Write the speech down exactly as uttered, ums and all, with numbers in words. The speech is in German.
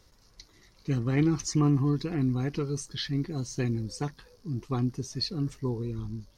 Der Weihnachtsmann holte ein weiteres Geschenk aus seinem Sack und wandte sich an Florian.